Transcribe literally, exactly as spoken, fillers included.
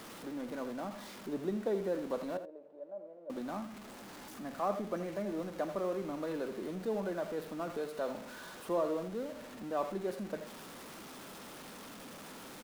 அப்படின்னு வைக்கிறேன் அப்படின்னா இது பிளிங்க் ஆகிட்டே இருக்குது பார்த்தீங்களா. இதுக்கு என்ன மீனிங் அப்படின்னா நான் காப்பி பண்ணிட்டேன், இது வந்து டெம்பரவரி மெமரியில் இருக்குது, எங்கே ஒன்றை நான் பேஸ்ட் பண்ணாலும் பேஸ்ட் ஆகும். ஸோ அது வந்து இந்த அப்ளிகேஷன் கட்